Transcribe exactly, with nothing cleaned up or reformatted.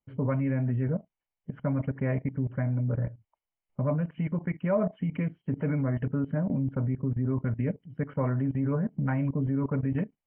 इसको वन ही रहने दीजिएगा, इसका मतलब क्या है कि टू प्राइम नंबर है। अब हमने थ्री को पिक किया और थ्री के जितने भी मल्टीपल्स हैं उन सभी को जीरो कर दिया। सिक्स ऑलरेडी जीरो है, नाइन को जीरो कर दीजिए,